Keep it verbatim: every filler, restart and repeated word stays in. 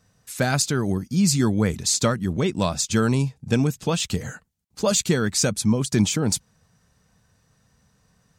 Faster or easier way to start your weight loss journey than with PlushCare. PlushCare accepts most insurance.